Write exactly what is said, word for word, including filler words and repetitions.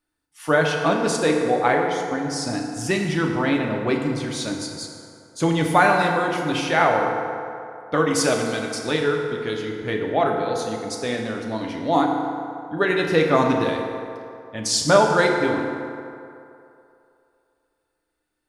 Fresh, unmistakable Irish Spring scent zings your brain and awakens your senses. So when you finally emerge from the shower, thirty-seven minutes later, because you paid the water bill so you can stay in there as long as you want, you're ready to take on the day. And smell great doing it.